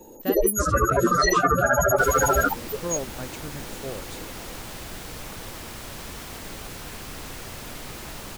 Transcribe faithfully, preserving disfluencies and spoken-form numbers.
That instant, a physician came, hurled by turbulent force.